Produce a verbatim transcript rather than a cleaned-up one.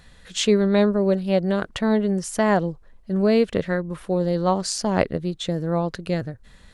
Could she remember when he had not turned in the saddle and waved at her before they lost sight of each other altogether?